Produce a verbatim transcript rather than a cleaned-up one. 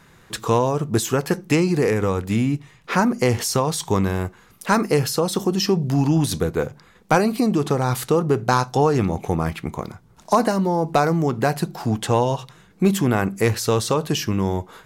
کار به صورت غیر ارادی هم احساس کنه هم احساس خودشو بروز بده، برای اینکه این دوتا رفتار به بقای ما کمک میکنه. آدما برای مدت کوتاه میتونن احساساتشونو